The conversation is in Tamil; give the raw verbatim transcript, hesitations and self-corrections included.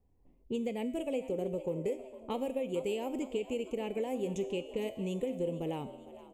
இந்த நண்பர்களை தொடர்பு கொண்டு அவர்கள் எதையாவது கேட்டிருக்கிறார்களா என்று கேட்க நீங்கள் விரும்பலாம்.